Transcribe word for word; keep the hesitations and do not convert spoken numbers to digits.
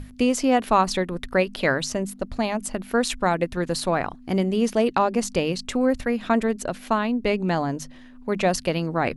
These he had fostered with great care since the plants had first sprouted through the soil, and in these late August days two or three hundreds of fine big melons were just getting ripe.